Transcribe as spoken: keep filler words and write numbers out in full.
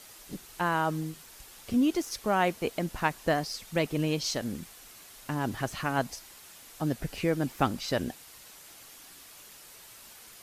Um, can you describe the impact that regulation um, has had on the procurement function?